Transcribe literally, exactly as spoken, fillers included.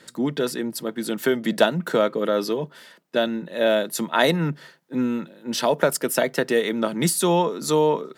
ist gut, dass eben zum Beispiel so ein Film wie Dunkirk oder so dann äh, zum einen einen Schauplatz gezeigt hat, der eben noch nicht so, so